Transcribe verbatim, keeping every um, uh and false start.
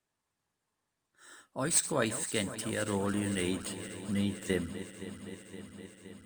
Oes gwaith gen ti ar ôl i'w wneud, neu ddim?